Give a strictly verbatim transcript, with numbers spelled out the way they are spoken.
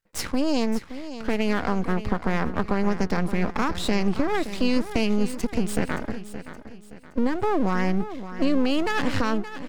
Between creating your own group program or going with a done-for-you option, here are a few things to consider. Number one, you may not have